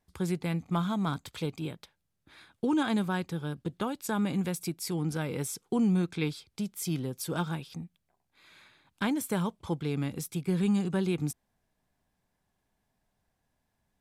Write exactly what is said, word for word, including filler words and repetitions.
Präsident Mahamat plädiert. Ohne eine weitere bedeutsame Investition sei es unmöglich, die Ziele zu erreichen. Eines der Hauptprobleme ist die geringe Überlebens